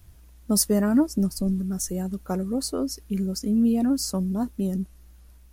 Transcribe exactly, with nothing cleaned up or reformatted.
Los veranos no son demasiado calurosos y los inviernos son más bien